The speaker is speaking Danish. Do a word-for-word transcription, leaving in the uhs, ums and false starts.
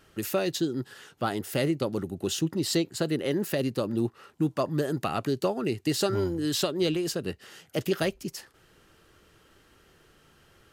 Før i tiden var en fattigdom, hvor du kunne gå sulten i seng, så er det en anden fattigdom nu. Nu er maden bare blevet dårlig. Det er sådan, mm. sådan jeg læser det. Er det rigtigt?